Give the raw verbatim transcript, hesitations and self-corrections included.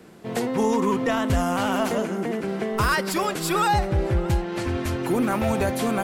burudana achunchwe kuna muda tuna